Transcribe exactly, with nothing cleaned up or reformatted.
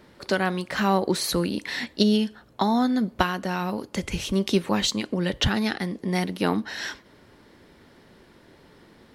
doktora Mikao Usui i on badał te techniki właśnie uleczania energią